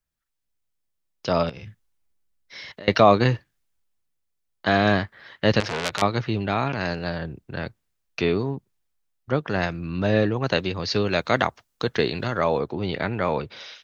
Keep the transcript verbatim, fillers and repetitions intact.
Trời. Ê, coi cái à ê, thật sự là coi cái phim đó là là là kiểu rất là mê luôn á, tại vì hồi xưa là có đọc cái truyện đó rồi của Nguyễn Nhật Ánh rồi.